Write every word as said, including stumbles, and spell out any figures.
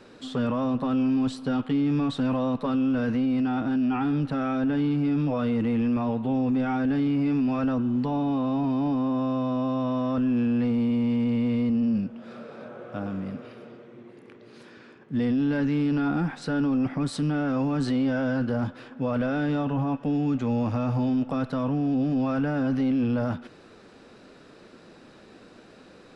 صراط المستقيم صراط الذين أنعمت عليهم غير المغضوب عليهم ولا الضالين آمين. للذين أحسنوا الحسنى وزيادة ولا يرهق وجوههم قتر ولا ذلة